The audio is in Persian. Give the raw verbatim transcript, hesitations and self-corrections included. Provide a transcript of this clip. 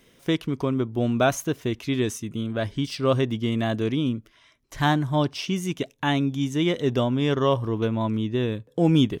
فکر میکنیم به بنبست فکری رسیدیم و هیچ راه دیگه‌ای نداریم، تنها چیزی که انگیزه ادامه راه رو به ما میده امیده.